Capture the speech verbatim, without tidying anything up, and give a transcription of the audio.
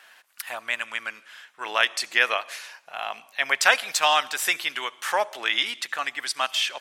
how men and women relate together. Um, and we're taking time to think into it properly, to kind of give as much